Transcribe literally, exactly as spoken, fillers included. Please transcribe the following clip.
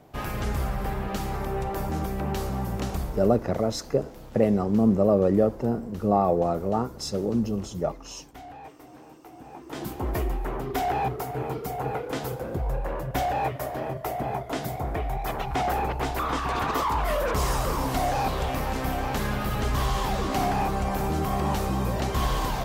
De la carrasca pren el nom de la bellota, gla o aglà, segons els llocs.